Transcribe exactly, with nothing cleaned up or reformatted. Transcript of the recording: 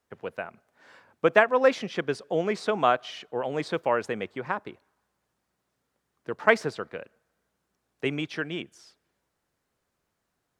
with them. But that relationship is only so much or only so far as they make you happy. Their prices are good. They meet your needs.